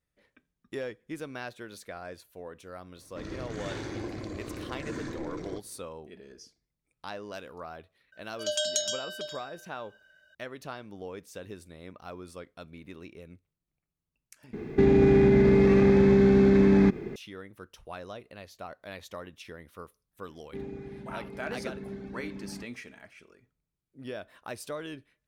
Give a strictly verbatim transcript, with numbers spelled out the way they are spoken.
Yeah, he's a master disguise forger. I'm just like, you know what? It's kind of adorable, so it is. I let it ride, and I was, yeah. but I was surprised how every time Lloyd said his name, I was like immediately in. Cheering for Twilight, and I start and I started cheering for for Lloyd. Wow, like, that is got, a great distinction, actually. Yeah, I started